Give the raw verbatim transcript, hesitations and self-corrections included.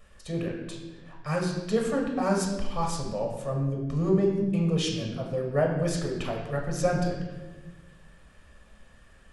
Student, as different as possible from the blooming Englishmen of the red-whiskered type represented.